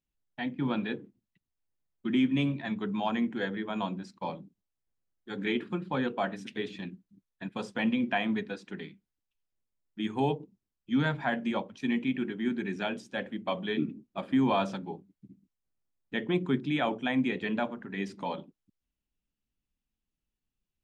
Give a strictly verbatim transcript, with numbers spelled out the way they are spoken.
Thank you, Vandit. Good evening and good morning to everyone on this call. We are grateful for your participation and for spending time with us today. We hope you have had the opportunity to review the results that we published a few hours ago. Let me quickly outline the agenda for today's call.